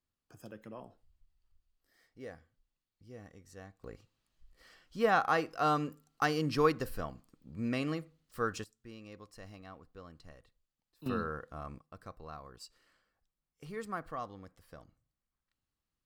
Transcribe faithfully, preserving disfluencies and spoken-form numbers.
pathetic at all. Yeah, yeah, exactly. Yeah, I um I enjoyed the film mainly for just being able to hang out with Bill and Ted for mm. um, a couple hours. Here's my problem with the film.